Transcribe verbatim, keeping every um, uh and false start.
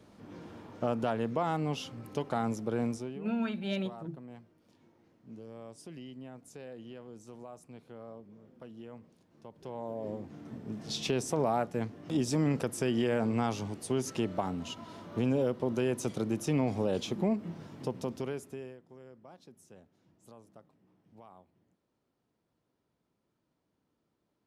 Далі банош, токан з бринзою, ну, і шкварками. Соління – це є з власних паїв, тобто ще салати. Ізюмінка – це є наш гуцульський банош. Він подається традиційно в глечику, тобто туристи, коли бачать це, зразу так вау.